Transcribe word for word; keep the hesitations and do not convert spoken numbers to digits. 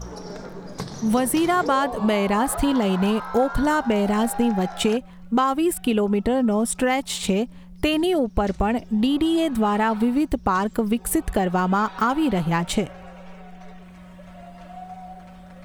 વઝીરાબાદ બૈરાઝથી લઈને ઓખલા બૈરાઝની વચ્ચે બાવીસ કિલોમીટરનો સ્ટ્રેચ છે, તેની ઉપર પણ ડીડીએ દ્વારા વિવિધ પાર્ક વિકસિત કરવામાં આવી રહ્યા છે.